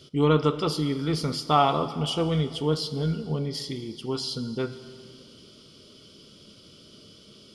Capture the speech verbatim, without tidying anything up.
Yura-d aṭas n yidlisen s taɛṛabt, maca win yettwassnen, win i s-yettwassen d adfel.